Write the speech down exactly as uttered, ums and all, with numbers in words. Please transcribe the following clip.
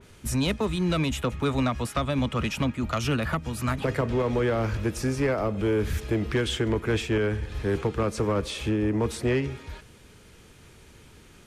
Nie powinno mieć to wpływu na postawę motoryczną piłkarzy Lecha Poznań. Taka była moja decyzja, aby w tym pierwszym okresie popracować mocniej.